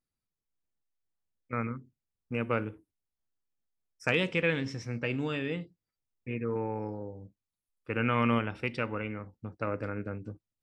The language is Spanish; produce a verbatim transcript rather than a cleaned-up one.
No, no, ni a palo. Sabía que era en el sesenta y nueve, pero, pero no, no, la fecha por ahí no, no estaba tan al tanto.